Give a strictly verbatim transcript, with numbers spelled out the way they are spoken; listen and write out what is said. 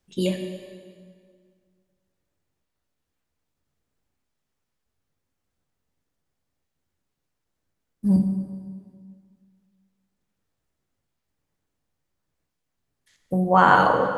Aquí ya. Mm. Wow.